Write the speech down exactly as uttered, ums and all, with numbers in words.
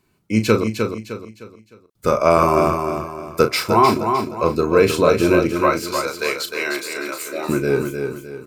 each of the, each of the, each of the, each of the, the, um, the trauma of the racial identity crisis that they experienced during their formative